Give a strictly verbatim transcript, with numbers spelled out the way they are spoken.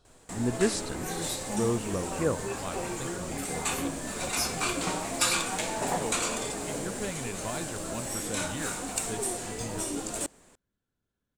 In the distance, Roslow Hill. So, if you're paying an advisor one percent a year,